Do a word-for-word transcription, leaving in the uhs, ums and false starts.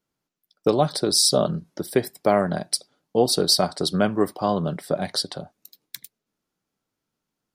The latter's son, the fifth Baronet, also sat as Member of Parliament for Exeter.